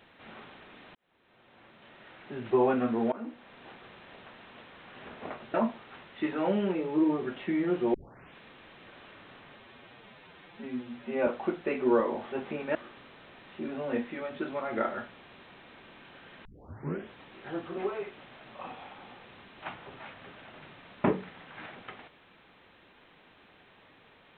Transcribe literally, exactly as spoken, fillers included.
This is Boa number one. Well, she's only a little over two years old. You see how quick they grow. The female, she was only a few inches when I got her. What? Her put away.